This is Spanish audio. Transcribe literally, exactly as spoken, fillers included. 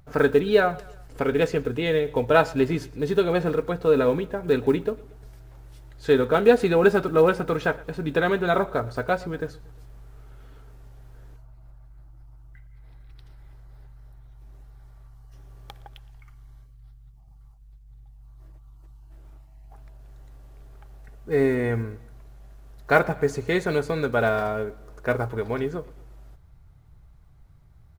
Ferretería, ferretería siempre tiene. Comprás, le decís, necesito que me des el repuesto de la gomita, del curito. Se lo cambias y lo volvés a, lo volvés a atornillar. Es literalmente una rosca, lo sacás y metes. Eh, cartas P S G, eso no son de para cartas Pokémon y eso.